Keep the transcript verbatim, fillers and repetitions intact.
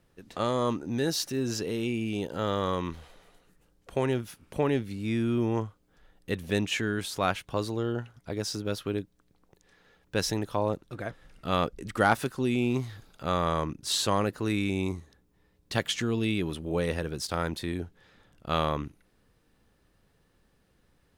Um, Myst is a um point of point of view adventure slash puzzler, I guess is the best way to best thing to call it. Okay. Uh, graphically, um, sonically, texturally, it was way ahead of its time too. Um,